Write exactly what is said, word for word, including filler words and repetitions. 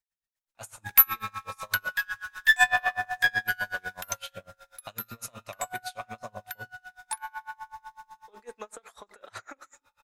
اسهل بكتير ان انت توصلها ل- على حسب وجهة نظري، معرفش كمان. هل انت مثلا تعرفي تشرحي مثلا الاطفال؟ وجهة نظر خاطئة.